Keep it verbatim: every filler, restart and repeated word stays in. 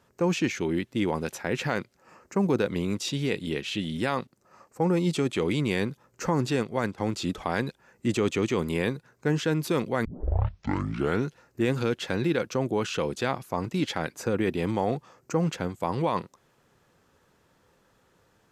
都是属于帝王的财产。中国的民营企业也是一样。冯仑一九九一年创建万通集团，一九九九年跟深圳万本人联合成立了中国首家房地产策略联盟中诚房网。